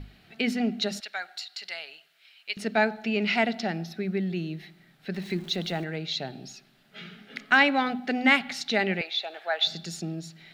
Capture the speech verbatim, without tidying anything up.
isn't just about today. It's about the inheritance we will leave for the future generations. I want the next generation of Welsh citizens